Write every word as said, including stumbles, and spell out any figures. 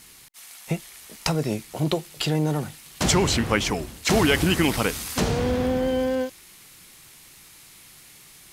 え、食べていい？本当嫌いにならない？超心配性超焼肉のタレ。